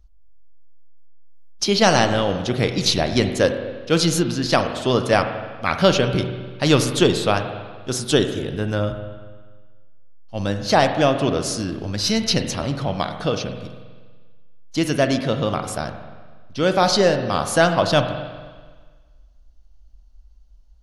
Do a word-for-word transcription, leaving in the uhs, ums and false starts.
接下来呢，我们就可以一起来验证，究竟是不是像我说的这样，马克选品它又是最酸又是最甜的呢？我们下一步要做的是，我们先浅尝一口马克选品，接着再立刻喝马三，你就会发现马三好像